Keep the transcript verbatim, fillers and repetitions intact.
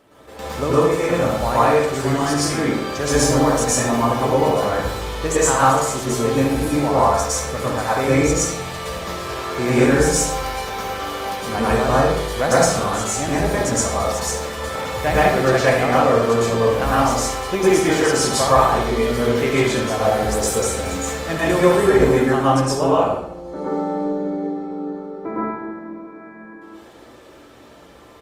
Located on a quiet, tree-lined street just north of Santa Monica Boulevard, this house is within a few blocks from cafes, theaters, nightlife, restaurants, and fitness clubs. Thank you for checking out our virtual open house. Please be sure to subscribe to get notifications about our listings, and feel free to leave your comments below.